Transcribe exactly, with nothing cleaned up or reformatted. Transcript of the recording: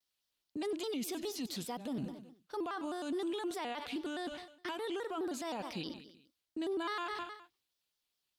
नों दिनैसो बिजि थुजादों होमबाबो नों लोमजायाखैबो आरो लोरबांबो जायाखै नोंना